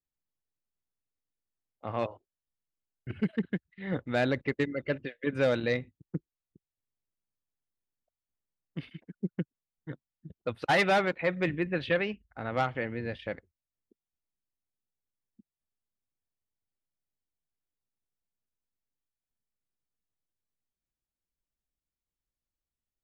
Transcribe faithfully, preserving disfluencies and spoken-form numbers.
اه. بقالك كتير ما اكلتش بيتزا ولا ايه؟ طب صحيح بقى، بتحب البيتزا الشرقي؟ انا بعشق البيتزا الشرقي.